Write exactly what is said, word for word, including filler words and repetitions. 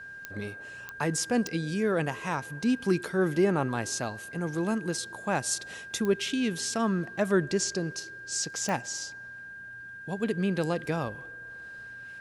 me. I'd spent a year and a half deeply curved in on myself in a relentless quest to achieve some ever-distant success. What would it mean to let go?